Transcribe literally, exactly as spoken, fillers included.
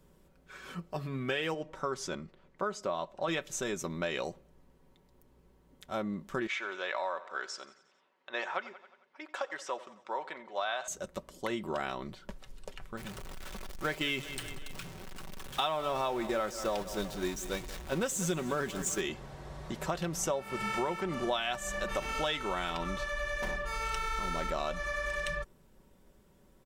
A male person. First off, all you have to say is a male. I'm pretty sure they are a person. And they, how do you how do you cut yourself with broken glass at the playground? Freaking Ricky. I don't know how we get ourselves into these things. And this is an emergency. He cut himself with broken glass at the playground. Oh my god.